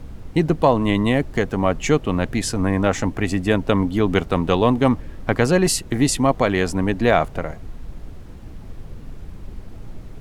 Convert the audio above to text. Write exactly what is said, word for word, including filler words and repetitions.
и дополнения к этому отчету, написанные нашим президентом Гилбертом де Лонгом, оказались весьма полезными для автора.